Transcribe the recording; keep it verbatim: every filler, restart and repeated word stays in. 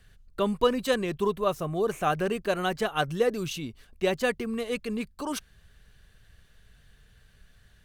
कंपनीच्या नेतृत्वासमोर सादरीकरणाच्या आदल्या दिवशी त्याच्या टीमने एक निकृष्ट